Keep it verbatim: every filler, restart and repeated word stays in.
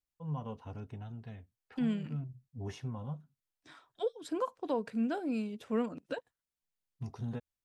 마다 다르긴 한데 음. 평균 오십만 원? 어 생각보다 굉장히 저렴한데? 음, 근데